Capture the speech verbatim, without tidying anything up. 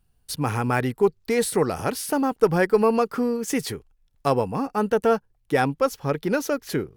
महामारीको तेस्रो लहर समाप्त भएकोमा म खुसी छु। अब म अन्ततः क्याम्पस फर्किन सक्छु।